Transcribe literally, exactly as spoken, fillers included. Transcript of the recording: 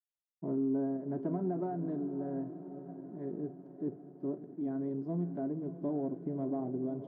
وال- نتمنى بقى إن ال... الت- الت- يعني نظام التعليم يتطور فيما بعد بقى إن